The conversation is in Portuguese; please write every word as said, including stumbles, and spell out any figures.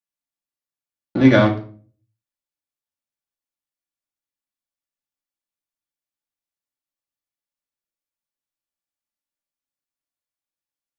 Legal.